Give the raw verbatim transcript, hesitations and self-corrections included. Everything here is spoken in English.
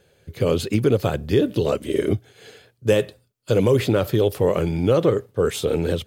Because even if I did love you, that an emotion I feel for another person has